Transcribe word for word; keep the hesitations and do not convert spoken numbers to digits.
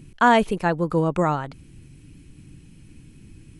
I think I will go abroad.